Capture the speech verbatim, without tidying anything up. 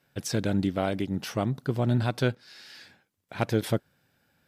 Als er dann die Wahl gegen Trump gewonnen hatte, hatte